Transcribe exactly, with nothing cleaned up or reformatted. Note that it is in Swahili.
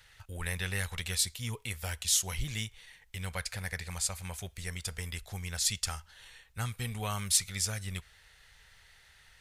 Unaendelea kutegea sikio idhaa Kiswahili inayopatikana katika masafa mafupi ya mita bendi kumi na sita. Na mpendwa msikilizaji, ni